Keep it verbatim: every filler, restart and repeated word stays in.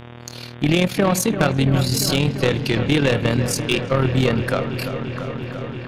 Il est influencé par des musiciens tels que Bill Evans et Herbie Hancock.